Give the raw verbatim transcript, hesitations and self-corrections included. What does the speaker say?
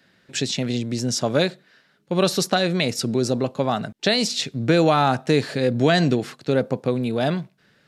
przedsięwzięć biznesowych po prostu stały w miejscu, były zablokowane. Część była tych błędów, które popełniłem,